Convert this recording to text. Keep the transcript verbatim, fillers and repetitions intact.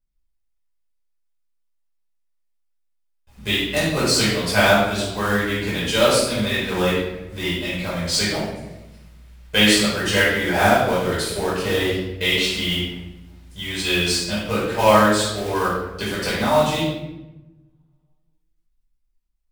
The input signal tab is where you can adjust and manipulate the incoming signal based on the projector you have, whether it's four K, H D, uses input cards or different technology.